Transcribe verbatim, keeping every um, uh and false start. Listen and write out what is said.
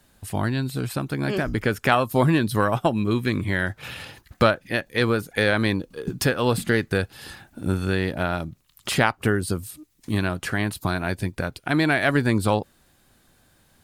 Californians or something like mm. that, because Californians were all moving here. But it, it was, I mean, to illustrate the the uh, chapters of, you know, transplant, I think that, I mean, I, everything's all